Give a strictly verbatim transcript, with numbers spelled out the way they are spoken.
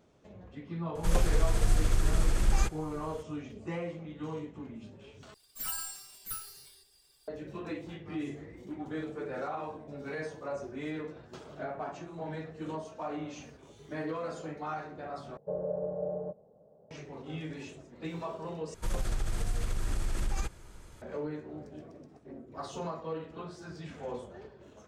De que nós vamos pegar o Esse com os nossos dez milhões de turistas. De toda a equipe do governo federal, do Congresso brasileiro, a partir do momento que o nosso país melhora a sua imagem internacional, disponíveis, tem uma promoção, é o, o, a somatória de todos esses esforços.